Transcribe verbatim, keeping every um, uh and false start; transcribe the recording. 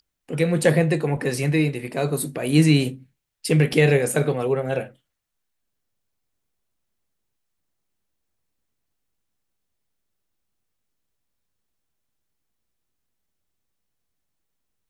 Porque hay mucha gente como que se siente identificada con su país y siempre quiere regresar como de alguna manera.